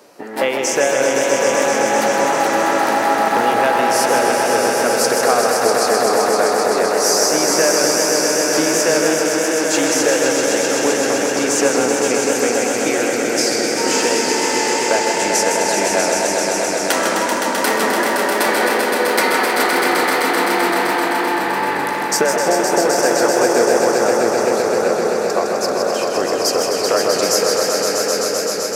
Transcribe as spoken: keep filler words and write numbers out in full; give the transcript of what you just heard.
Hey, seven. When you have these uh, kind of staccato chords here going back to the C seven, D seven, G seven, and quick from D seven, change the finger here, shake, back to G seven, so you have so that whole chord section, I'll play through one more time. Talk about so much before you get started. Starting on G seven.